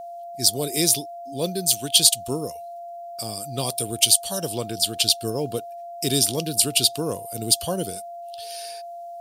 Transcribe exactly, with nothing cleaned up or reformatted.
is what is London's richest borough. Uh, not the richest part of London's richest borough, but it is London's richest borough, and it was part of it.